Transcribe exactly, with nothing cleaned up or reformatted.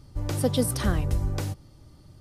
such as time,